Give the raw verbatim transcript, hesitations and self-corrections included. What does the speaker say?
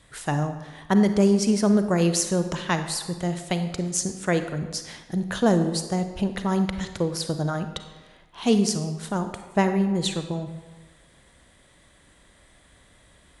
fell, and the daisies on the graves filled the house with their faint innocent fragrance and closed their pink-lined petals for the night, Hazel felt very miserable.